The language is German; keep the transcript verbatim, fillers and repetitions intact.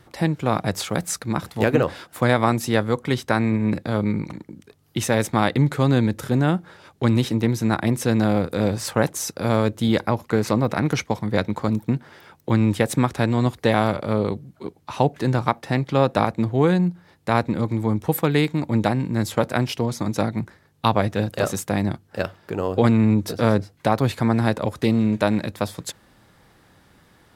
Händler als Threads gemacht wurden. Ja, genau. Vorher waren sie ja wirklich dann, ähm, ich sage jetzt mal, im Kernel mit drinne und nicht in dem Sinne einzelne äh, Threads, äh, die auch gesondert angesprochen werden konnten. Und jetzt macht halt nur noch der äh, Hauptinterrupt-Händler Daten holen, Daten irgendwo im Puffer legen und dann einen Thread anstoßen und sagen, arbeite, das ja. ist deine. Ja, genau. Und äh, dadurch kann man halt auch denen dann etwas verzögern.